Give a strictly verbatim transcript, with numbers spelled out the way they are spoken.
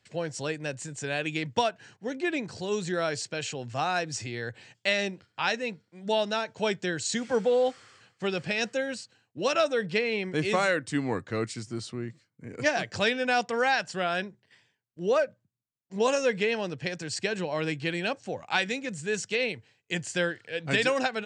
points late in that Cincinnati game, but we're getting close your eyes special vibes here. And I think, well, not quite their Super Bowl for the Panthers. What other game? They is, fired two more coaches this week. Yeah. yeah, cleaning out the rats, Ryan. What what other game on the Panthers schedule are they getting up for? I think it's this game. It's their. Uh, they don't have an